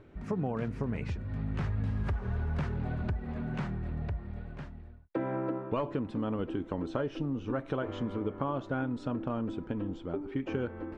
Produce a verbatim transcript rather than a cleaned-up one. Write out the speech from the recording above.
for more information. Welcome to Manawatu Conversations, recollections of the past and sometimes opinions about the future.